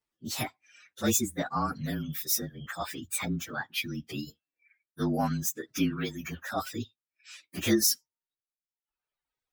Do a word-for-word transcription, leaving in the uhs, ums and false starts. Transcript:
Yeah, places that aren't known for serving coffee tend to actually be the ones that do really good coffee. Because